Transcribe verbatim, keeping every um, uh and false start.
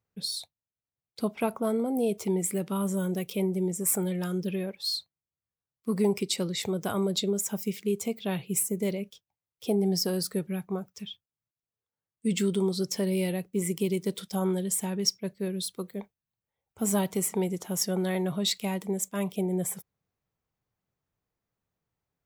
Topraklanma niyetimizle bazen de kendimizi sınırlandırıyoruz. Bugünkü çalışmada amacımız hafifliği tekrar hissederek kendimizi özgür bırakmaktır. Vücudumuzu tarayarak bizi geride tutanları serbest bırakıyoruz bugün. Pazartesi meditasyonlarına hoş geldiniz. Ben kendine sıfır.